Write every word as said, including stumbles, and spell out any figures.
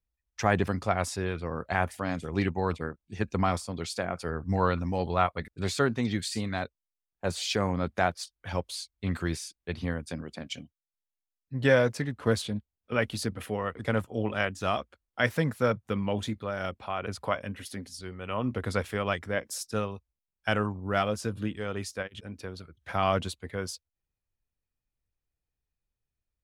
try different classes or add friends or leaderboards or hit the milestones or stats or more in the mobile app? Like there's certain things you've seen that has shown that that's helps increase adherence and retention. Yeah, it's a good question. Like you said before, it kind of all adds up. I think that the multiplayer part is quite interesting to zoom in on because I feel like that's still at a relatively early stage in terms of its power, just because